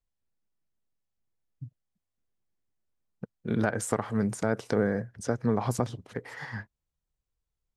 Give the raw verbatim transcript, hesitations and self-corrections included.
لا الصراحة من ساعة من ساعة ما اللي حصل